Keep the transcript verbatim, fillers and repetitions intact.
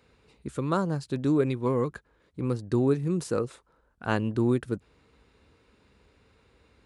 If a man has to do any work, he must do it himself and do it with